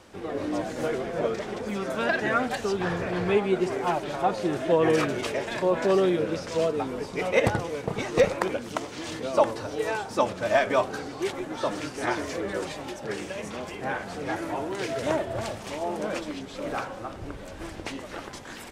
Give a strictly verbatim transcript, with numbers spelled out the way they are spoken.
You flat down, so you, you maybe this up have to follow you, follow you this body. Soft, soft, 哎，不要 soft， 哎，哎，哎，